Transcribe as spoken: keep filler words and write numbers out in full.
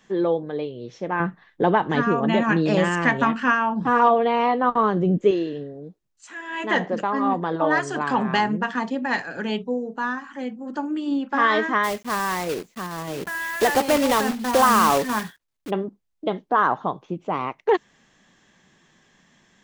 ลมอะไรอย่างงี้ใช่ป่ะแล้วแบบหมายเข้าถึงว่าแน่นอนเอแบบมีหน้าสก็เงี้ยต้องเข้า เข้าแน่นอนจริงใช่แต่ๆนางจะต้องมันเอามาลงร้าล่าสุดของแบนมปะคะที่แบบเรดบูปะเรดบูต้องมีใช่ปะใช่ใช่ใช่ใช่แล้วก็เป็นเรดบูแบมน้ำแบมเปล่าค่ะน้ำน้ำเปล่าของพี่แจ็ค